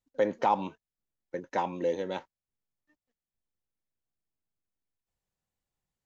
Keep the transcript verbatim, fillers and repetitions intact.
เป็นกรรมเป็นกรรมเลยใช่ไหม